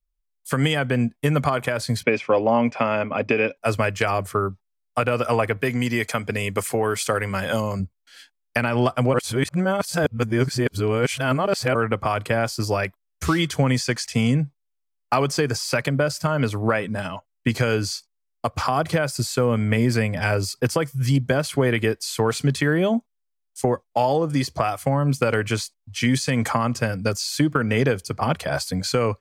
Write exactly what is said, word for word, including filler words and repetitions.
for me, I've been in the podcasting space for a long time. I did it as my job for another, like a big media company before starting my own. And I what but the and not a started a podcast is like pre twenty sixteen. I would say the second best time is right now, because a podcast is so amazing as it's like the best way to get source material for all of these platforms that are just juicing content that's super native to podcasting. So